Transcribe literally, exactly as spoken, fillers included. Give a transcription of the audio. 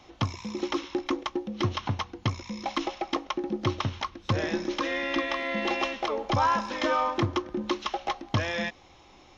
Sentí tu pasión.